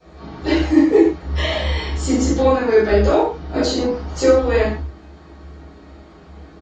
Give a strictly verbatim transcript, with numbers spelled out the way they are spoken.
Синтепоновые пальто, очень теплые.